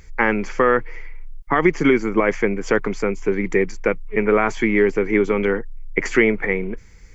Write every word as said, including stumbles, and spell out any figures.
And for Harvey to lose his life in the circumstance that he did, that in the last few years that he was under extreme pain,